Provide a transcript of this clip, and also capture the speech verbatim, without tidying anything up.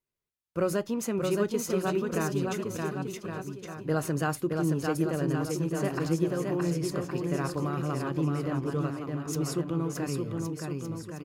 Prozatím jsem v životě stihla být právničkou. Byla jsem zástupkyní ředitele nemocnice a ředitelkou neziskovky, která pomáhala mladým lidem budovat smysluplnou kariéru.